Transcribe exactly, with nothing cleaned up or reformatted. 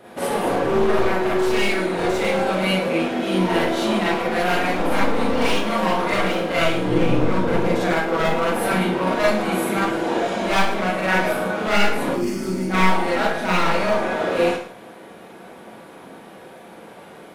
duecento metri in Cina, che verrà realizzato in legno, ma ovviamente è in legno perché c'è una collaborazione importantissima di altri materiali strutturali, soprattutto di nobile, l'acciaio e